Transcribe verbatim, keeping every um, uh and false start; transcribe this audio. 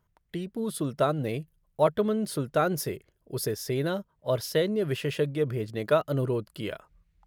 टीपू सुल्तान ने ऑटोमन सुल्तान से उसे सेना और सैन्य विशेषज्ञ भेजने का अनुरोध किया।